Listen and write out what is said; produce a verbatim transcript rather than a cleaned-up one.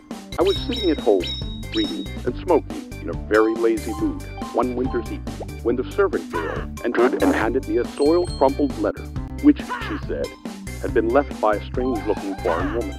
I was sitting at home, reading and smoking in a very lazy mood one winter's evening when the servant girl entered and handed me a soiled, crumpled letter, which, she said, had been left by a strange-looking foreign woman.